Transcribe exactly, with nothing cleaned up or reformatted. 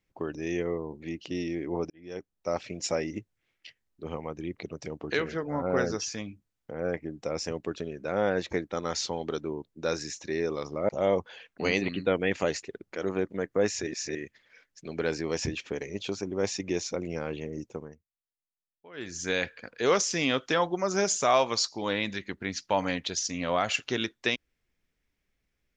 Acordei, eu vi que o Rodrigo ia tá afim de sair do Real Madrid, porque não tem Eu vi alguma coisa oportunidade. assim. É, que ele tá sem oportunidade, que ele tá na sombra do, das estrelas lá, e tal. O Endrick Uhum. também faz. que- Quero ver como é que vai ser, se, se no Brasil vai ser diferente ou se ele vai seguir essa linhagem aí também. Pois é, cara. Eu assim, eu tenho algumas ressalvas com o Endrick, principalmente assim. Eu acho que ele tem